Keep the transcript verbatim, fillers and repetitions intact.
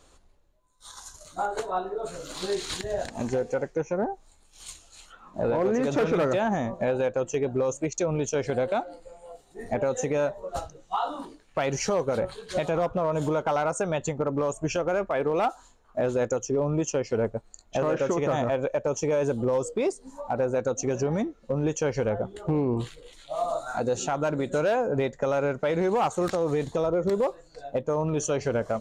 এটা একটা সারা only ছয়শো টাকা। হ্যাঁ এটা হচ্ছে কি ব্লাউজ পিসটা only ছয়শো টাকা। এটা হচ্ছে কি পাইর সহকারে, এটারও আপনার অনেকগুলো কালার আছে, ম্যাচিং করে ব্লাউজ পিস সহকারে পাইরোলা। এটা হচ্ছে কি only ছয়শো টাকা। এটা হচ্ছে হ্যাঁ এটা হচ্ছে কি যে ব্লাউজ পিস, আর এটা হচ্ছে কি জমিন only ছয়শো টাকা। হুম আচ্ছা সাদার ভিতরে রেড কালারের পাইর হইবো, আসলটাও রেড কালারের হইবো, এটা only ছয়শো টাকা।